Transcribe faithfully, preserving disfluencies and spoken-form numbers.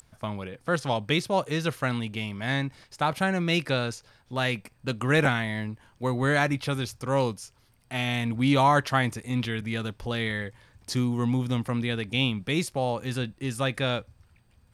fun with it. First of all, baseball is a friendly game, man. Stop trying to make us like the gridiron where we're at each other's throats and we are trying to injure the other player to remove them from the other game. Baseball is a is like a